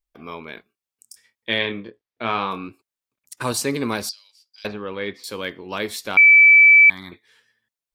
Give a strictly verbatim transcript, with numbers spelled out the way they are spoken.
moment. And um, I was thinking to myself as it relates to like lifestyle and